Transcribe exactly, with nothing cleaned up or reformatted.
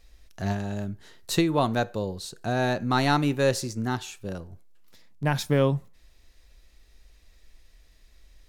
Um, two one Red Bulls. Uh, Miami versus Nashville. Nashville.